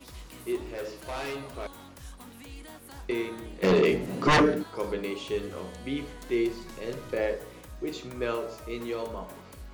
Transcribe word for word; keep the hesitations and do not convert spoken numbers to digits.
It has fine protein and a good combination of beef taste and fat which melts in your mouth.